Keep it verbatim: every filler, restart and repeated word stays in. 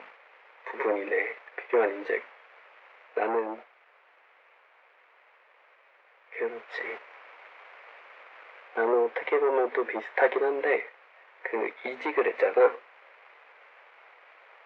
부분이네. 필요한 인재. 나는 그렇지. 나는 어떻게 보면 또 비슷하긴 한데 그 이직을 했잖아.